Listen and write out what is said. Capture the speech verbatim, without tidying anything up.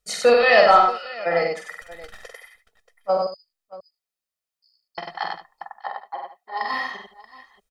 Şöyle ben böyle tık böyle tık falan.